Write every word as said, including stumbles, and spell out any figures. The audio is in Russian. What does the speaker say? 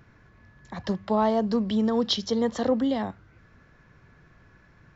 а тупая дубина учительница рубля